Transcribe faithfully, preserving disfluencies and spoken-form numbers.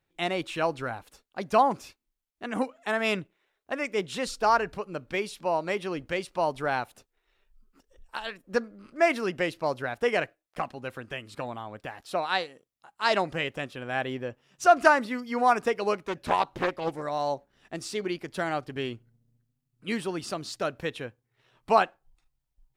N H L draft. I don't. And who? And I mean, I think they just started putting the baseball, Major League Baseball draft. Uh, the Major League Baseball draft, they got a couple different things going on with that. So I I don't pay attention to that either. Sometimes you, you want to take a look at the top pick overall and see what he could turn out to be. Usually some stud pitcher. But